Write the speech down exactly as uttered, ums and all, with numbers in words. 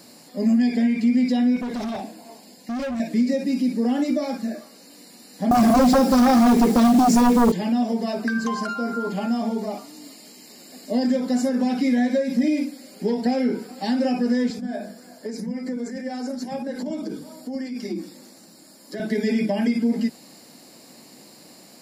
उन्होंने कहीं TV channel पर कहा कि ये बीजेपी की पुरानी बात है, हमने हमेशा कहा है कि पैंतीस ए को उठाना होगा, तीन सौ सत्तर को उठाना होगा, और जो कसर बाकी रह गई थी वो कल आंध्र प्रदेश में इस मुल्क के वजीर आजम साहब ने खुद पूरी की, जबकि मेरी बांडीपुर की